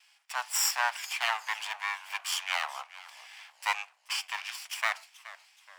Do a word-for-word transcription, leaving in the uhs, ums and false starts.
To, co chciałbym, żeby wybrzmiało. Ten czterdziesty czwarty